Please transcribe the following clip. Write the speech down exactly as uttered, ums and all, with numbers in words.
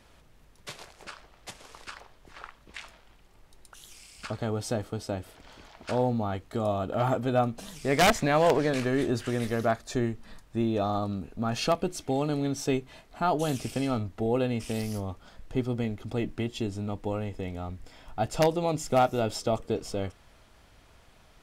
Okay, we're safe, we're safe. Oh my god. Alright, but um yeah guys, now what we're gonna do is we're gonna go back to the um my shop at spawn, and we're gonna see how it went, if anyone bought anything, or people have been complete bitches and not bought anything. Um I told them on Skype that I've stocked it, so